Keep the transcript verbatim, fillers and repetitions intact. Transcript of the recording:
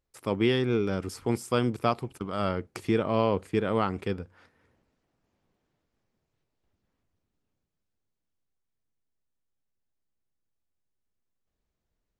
طبيعي الريسبونس تايم بتاعته بتبقى كتير، اه كتير قوي عن كده.